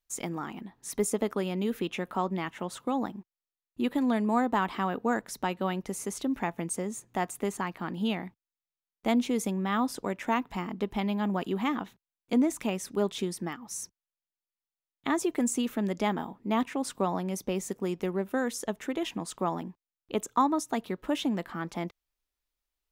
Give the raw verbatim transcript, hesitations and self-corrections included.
in Lion, specifically a new feature called natural scrolling. You can learn more about how it works by going to System Preferences, that's this icon here, then choosing Mouse or Trackpad depending on what you have. In this case, we'll choose Mouse. As you can see from the demo, natural scrolling is basically the reverse of traditional scrolling. It's almost like you're pushing the content